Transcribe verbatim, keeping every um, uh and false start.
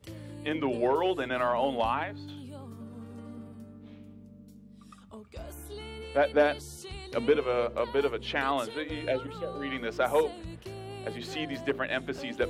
in the world and in our own lives. That that's a bit of a, a bit of a challenge. As we start reading this, I hope as you see these different emphases that